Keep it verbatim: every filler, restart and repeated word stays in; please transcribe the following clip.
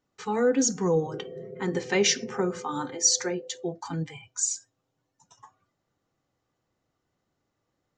The forehead is broad and the facial profile is straight or convex.